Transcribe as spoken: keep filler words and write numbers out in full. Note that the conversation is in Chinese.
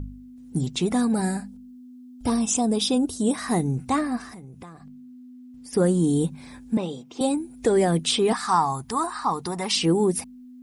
你知道吗？大象的身体很大很大，所以每天都要吃好多好多的食物才